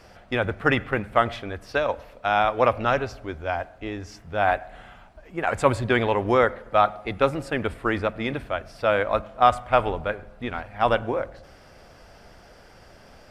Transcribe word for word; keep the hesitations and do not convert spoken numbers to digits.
you know, the pretty print function itself. Uh, what I've noticed with that is that, you know, it's obviously doing a lot of work, but it doesn't seem to freeze up the interface. So I asked Pavel about, you know, how that works.